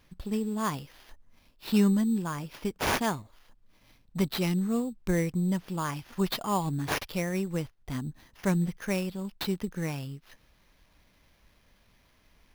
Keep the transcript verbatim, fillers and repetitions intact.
simply life, human life itself, the general burden of life which all must carry with them from the cradle to the grave.